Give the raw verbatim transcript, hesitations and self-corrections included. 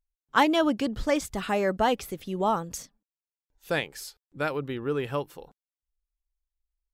I know a good place to hire bikes if you want. Thanks. That would be really helpful.